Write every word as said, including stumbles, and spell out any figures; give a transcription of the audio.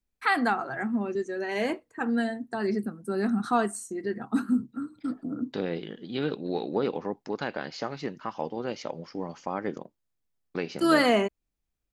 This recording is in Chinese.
看到了，然后我就觉得，哎，他们到底是怎么做，就很好奇这种。嗯对，因为我我有时候不太敢相信他好多在小红书上发这种类型的，对，